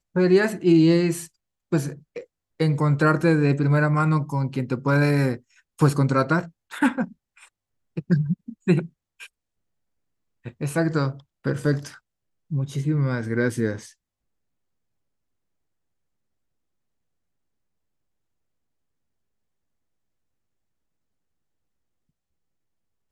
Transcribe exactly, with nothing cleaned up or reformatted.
ferias y es pues e- encontrarte de primera mano con quien te puede pues contratar. Sí, exacto, perfecto. Muchísimas gracias.